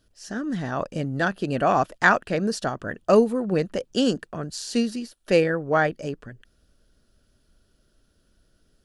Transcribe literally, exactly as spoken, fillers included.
Somehow, in knocking it off, out came the stopper, and over went the ink on Susie's fair white apron.